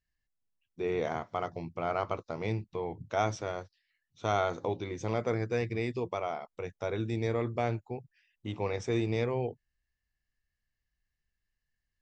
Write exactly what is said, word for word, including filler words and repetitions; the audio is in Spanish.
de, a- para comprar apartamentos, casas, o sea, utilizan la tarjeta de crédito para prestar el dinero al banco y con ese dinero